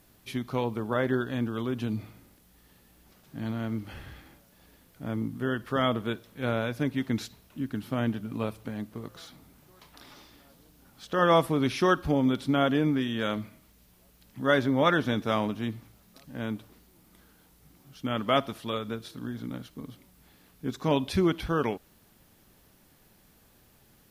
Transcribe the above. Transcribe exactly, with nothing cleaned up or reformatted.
issue called The Writer and Religion, and I'm I'm very proud of it. Uh, I think you can you can find it at Left Bank Books. Start off with a short poem that's not in the uh, Rising Waters anthology, and it's not about the flood. That's the reason, I suppose. It's called To a Turtle.